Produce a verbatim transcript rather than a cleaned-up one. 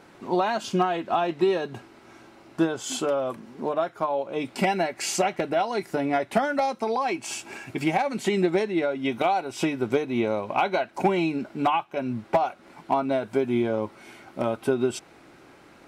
last night I did this, uh, what I call a Kennex psychedelic thing. I turned out the lights. If you haven't seen the video, you got to see the video. I got Queen knocking butt on that video uh, to this